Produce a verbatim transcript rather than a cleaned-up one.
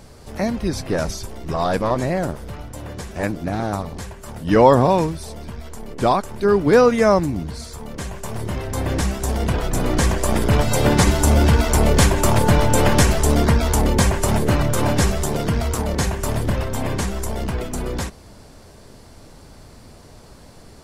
and his guests live on air. And now, your host, Doctor Williams.